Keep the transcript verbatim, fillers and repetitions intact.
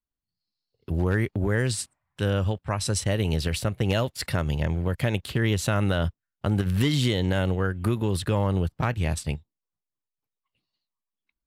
where where's the whole process heading? Is there something else coming? I mean, we're kind of curious on the on the vision on where Google's going with podcasting.